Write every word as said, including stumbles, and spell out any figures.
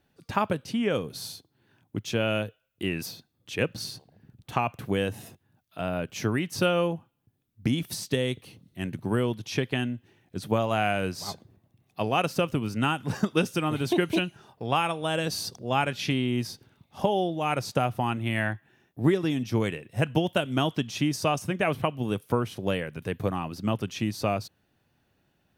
Tapatios, which uh, is chips topped with uh, chorizo, beef steak, and grilled chicken, as well as wow. a lot of stuff that was not listed on the description. A lot of lettuce, a lot of cheese, whole lot of stuff on here. Really enjoyed it. Had both that melted cheese sauce. I think that was probably the first layer that they put on was melted cheese sauce.